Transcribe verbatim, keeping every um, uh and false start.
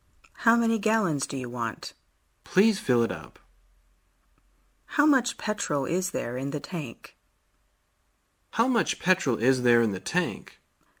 How many gallons do you want? Please fill it up. How much petrol is there in the tank? How much petrol is there in the tank?